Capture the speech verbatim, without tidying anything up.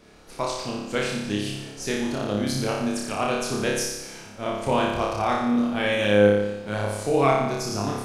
fast schon wöchentlich sehr gute Analysen. Wir hatten jetzt gerade zuletzt äh, vor ein paar Tagen eine äh, hervorragende Zusammenfassung